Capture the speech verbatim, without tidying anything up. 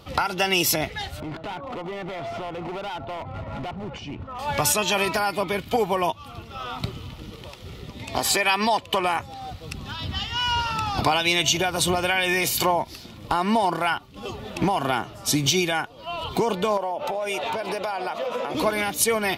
Ardanese. Il tacco viene perso, recuperato da Pucci. Passaggio arretrato per Popolo. Passera a Mottola. La palla viene girata sul laterale destro a Morra. Morra si gira. Cordoro poi perde palla. Ancora in azione